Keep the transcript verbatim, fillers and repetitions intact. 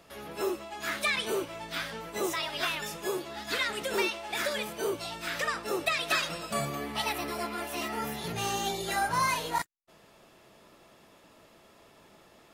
Daddy! Ensayo y Lennox. You know how we do, man. Let's do this. Come on, Daddy, Daddy. Ella se todo por seducirme y yo voy.